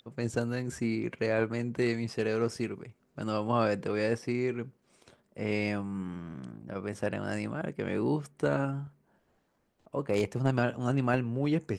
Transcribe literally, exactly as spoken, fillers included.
Estoy pensando en si realmente mi cerebro sirve. Bueno, vamos a ver, te voy a decir, em, voy a pensar en un animal que me gusta. Ok, este es un animal, un animal muy específico.